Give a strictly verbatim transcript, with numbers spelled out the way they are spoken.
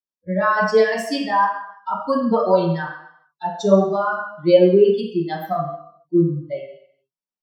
ꯔꯥꯖ꯭ꯌ ꯑꯁꯤꯗ ꯑꯄꯨꯟꯕ ꯑꯣꯏꯅ ꯑꯆꯧꯕ ꯔꯦꯜꯋꯦꯒꯤ ꯇꯤꯟꯅꯐꯝ ꯀꯨꯟ ꯂꯩ꯫